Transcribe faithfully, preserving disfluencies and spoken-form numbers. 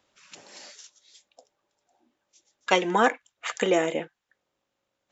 кальмар в кляре